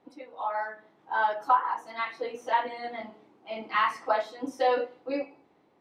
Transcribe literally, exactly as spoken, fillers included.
to our uh, class and actually sat in and, and asked questions. So we